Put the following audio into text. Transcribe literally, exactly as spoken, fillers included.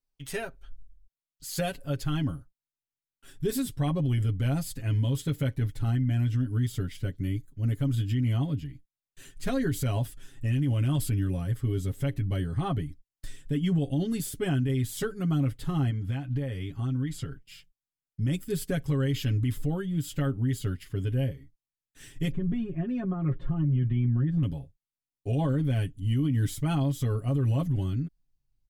Tip: set a timer. This is probably the best and most effective time management research technique when it comes to genealogy. Tell yourself, and anyone else in your life who is affected by your hobby, that you will only spend a certain amount of time that day on research. Make this declaration before you start research for the day. It can be any amount of time you deem reasonable, or that you and your spouse or other loved one